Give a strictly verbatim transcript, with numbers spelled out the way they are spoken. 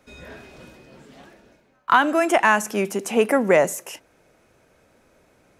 I'm going to ask you to take a risk